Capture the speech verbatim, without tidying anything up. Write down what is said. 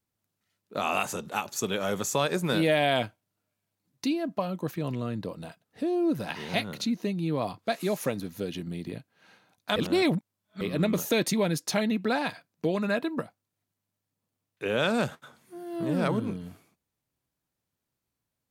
Oh, that's an absolute oversight, isn't it? Yeah. Dear biography online dot net, who the yeah. heck do you think you are? Bet you're friends with Virgin Media. And yeah. mm. at number thirty-one is Tony Blair, born in Edinburgh. Yeah. Mm. Yeah, I wouldn't.